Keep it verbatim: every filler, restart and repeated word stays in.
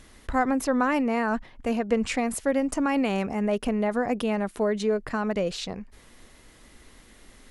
Apartments are mine now. They have been transferred into my name, and they can never again afford you accommodation.